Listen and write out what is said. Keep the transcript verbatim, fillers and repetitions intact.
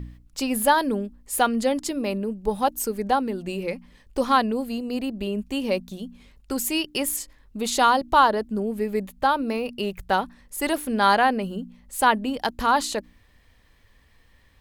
ਚੀਜ਼ਾਂ ਨੂੰ ਸਮਝਣ 'ਚ ਮੈਨੂੰ ਬਹੁਤ ਸੁਵਿਧਾ ਮਿਲਦੀ ਹੈ, ਤੁਹਾਨੂੰ ਵੀ ਮੇਰੀ ਬੇਨਤੀ ਹੈ ਕਿ ਤੁਸੀਂ ਇਸ ਵਿਸ਼ਾਲ ਭਾਰਤ ਨੂੰ ਵਿਵਿਧਤਾ ਮੇਂ ਏਕਤਾ ਸਿਰਫ਼ ਨਾਅਰਾ ਨਹੀਂ, ਸਾਡੀ ਅਥਾਹ ਸ਼ਕਤੀ